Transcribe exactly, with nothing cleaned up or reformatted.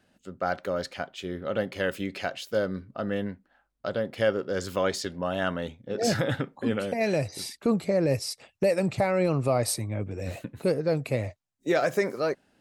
the bad guys catch you. I don't care if you catch them. I mean, I don't care that there's Vice in Miami. It's yeah, you know, careless. Couldn't care less. Let them carry on vicing over there. Don't care. Yeah, I think like